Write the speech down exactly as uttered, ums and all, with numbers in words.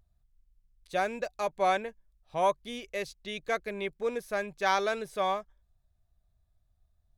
चन्द अपन हॉकी स्टिकक निपुण सञ्चालनसँ